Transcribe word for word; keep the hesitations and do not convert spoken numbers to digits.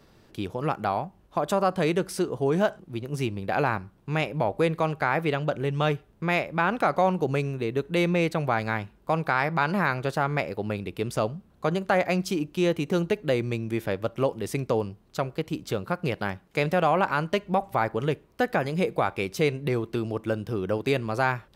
Kỳ hỗn loạn đó, họ cho ta thấy được sự hối hận vì những gì mình đã làm. Mẹ bỏ quên con cái vì đang bận lên mây. Mẹ bán cả con của mình để được đê mê trong vài ngày. Con cái bán hàng cho cha mẹ của mình để kiếm sống. Còn những tay anh chị kia thì thương tích đầy mình vì phải vật lộn để sinh tồn trong cái thị trường khắc nghiệt này. Kèm theo đó là án tích bóc vài cuốn lịch. Tất cả những hệ quả kể trên đều từ một lần thử đầu tiên mà ra.